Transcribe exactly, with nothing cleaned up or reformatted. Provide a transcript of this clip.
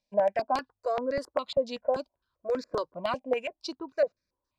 नाटकांत काँग्रेस पक्ष जिखत म्हूण सपनांत लेगीत चिंतूंक जाय.